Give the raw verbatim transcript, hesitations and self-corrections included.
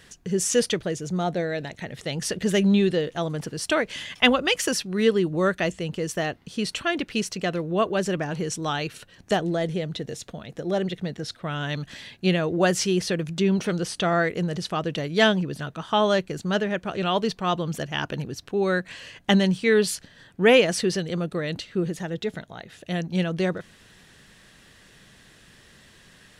His sister plays his mother and that kind of thing, so because they knew the elements of his story. And what makes this really work, I think, is that he's trying to piece together what was it about his life that led him to this point, that led him to commit this crime. You know, was he sort of doomed from the start in that his father died young, he was an alcoholic, his mother had, you know, all these problems that happened, he was poor. And then here's Reyes, who's an immigrant who has had a different life. And, you know, they're